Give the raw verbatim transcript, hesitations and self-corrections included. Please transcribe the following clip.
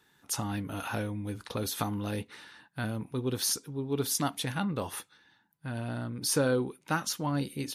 time at home with close family, um, we would have we would have snapped your hand off. Um, so that's why it's